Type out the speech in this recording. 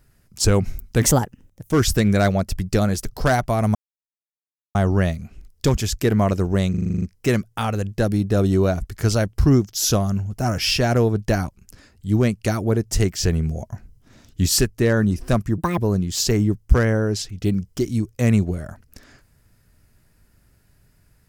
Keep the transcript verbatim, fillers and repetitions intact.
So thanks a lot. The first thing that I want to be done is the crap out of my, my ring. Don't just get him out of the ring, get him out of the W W F, because I proved, son, without a shadow of a doubt, you ain't got what it takes anymore. You sit there and you thump your Bible and you say your prayers. He didn't get you anywhere.